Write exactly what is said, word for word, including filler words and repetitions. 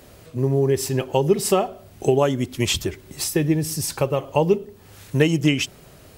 numunesini alırsa olay bitmiştir. İstediğiniz siz kadar alın, neyi değiştirin?